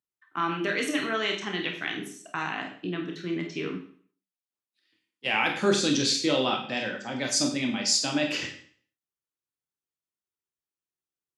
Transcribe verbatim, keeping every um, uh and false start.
Um, there isn't really a ton of difference, uh, you know, between the two. Yeah, I personally just feel a lot better if I've got something in my stomach.